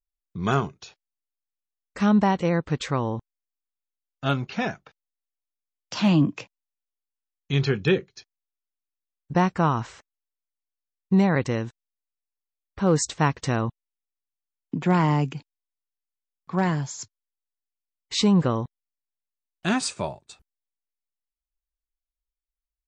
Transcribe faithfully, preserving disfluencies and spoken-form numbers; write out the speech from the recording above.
Mount. Combat Air Patrol. Uncap. Tank. Interdict. Back off. Narrative. Post facto. Drag. Grasp. Shingle. Asphalt.